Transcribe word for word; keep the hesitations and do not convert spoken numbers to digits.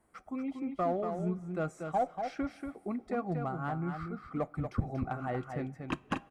ursprünglichen Bau sind das Hauptschiff und der romanische Glockenturm erhalten.